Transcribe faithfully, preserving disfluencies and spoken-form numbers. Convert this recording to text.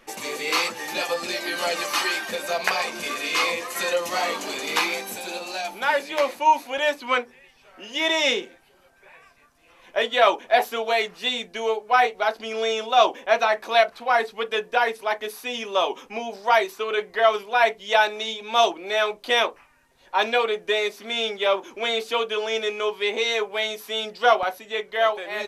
Get it, never leave me right your freak, cause I might hit it. To the right with it, to the left. Nice, you a fool for this one. Get it. Hey yo, that's the way G do it white, watch me lean low as I clap twice with the dice like a C-low. Move right so the girls like, yeah, I need more, now count. I know the dance mean, yo, we ain't shoulder leaning over here, we ain't seen drought. I see your girl